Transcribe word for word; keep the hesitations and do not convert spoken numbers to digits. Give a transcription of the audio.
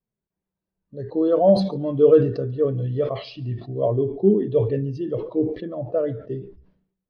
La cohérence commanderait d'établir une hiérarchie des pouvoirs locaux et d'organiser leur complémentarité.